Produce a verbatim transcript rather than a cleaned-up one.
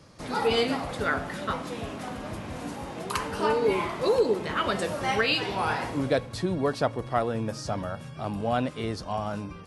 Into our cup. Ooh, ooh, that one's a great one. We've got two workshops we're piloting this summer. Um, one is on